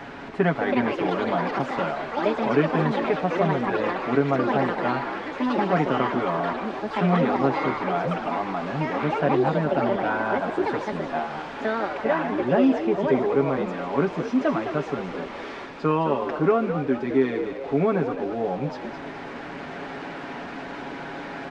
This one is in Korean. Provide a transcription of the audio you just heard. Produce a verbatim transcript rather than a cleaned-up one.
틀을 발견해서 오랜만에 탔어요. 어릴 때는 쉽게 탔었는데 오랜만에 타니까 칭칭거리더라고요. 스물여섯이지만 마음만은 여덟 살인 하루였답니다. 라고 하셨습니다. 야, 인라인 스케이트 되게 오랜만이네요. 어렸을 때 진짜 많이 탔었는데. 저 그런 분들 되게 공원에서 보고 엄청